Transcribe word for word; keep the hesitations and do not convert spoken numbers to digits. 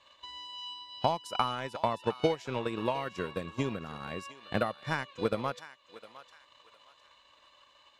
Hawks' eyes are proportionally larger than human eyes and are packed with a much